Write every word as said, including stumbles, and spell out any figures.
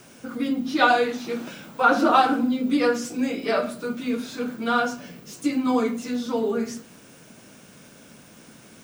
венчающих пожар небесный и обступивших нас стеной тяжелой.